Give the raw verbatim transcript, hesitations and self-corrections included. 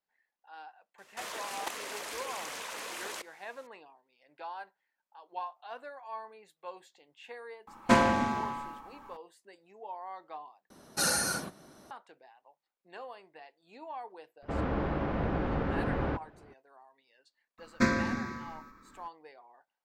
uh, protect our army with your army, your, your heavenly army. And God, uh, while other armies boast in chariots and horses, we boast that you are our God. Out to battle, knowing that you are with us. No matter how large the other army is, doesn't matter how strong they are,